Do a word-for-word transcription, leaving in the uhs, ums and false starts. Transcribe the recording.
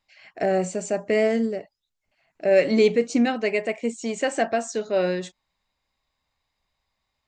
Euh, ça s'appelle euh, Les Petits Mœurs d'Agatha Christie. Ça, ça passe sur, euh,